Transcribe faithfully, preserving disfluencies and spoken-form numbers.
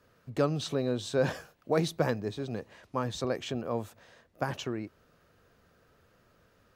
gunslinger's uh, waistband, this, isn't it? My selection of battery